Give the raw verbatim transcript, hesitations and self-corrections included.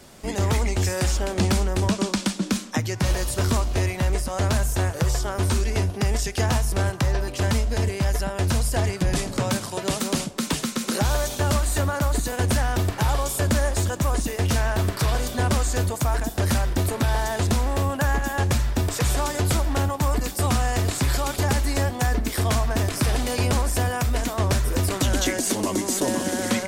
این اونی که عشقم میونه ما رو اگه دلت بخواد بری نمیذارم اصلا عشقم زوریه نمیشه که از من دل بکنی بری از همه تو سری ببین کار خدا رو غمت نباشه من عاشقتم حواست عشقت باشه یکم کاریت نباشه تو فقط بخند تو مجنونم چشای تو منو برده توه چی کار کردی انقدر میخوامه زندگی مو زدم به نامت به تو مجنونه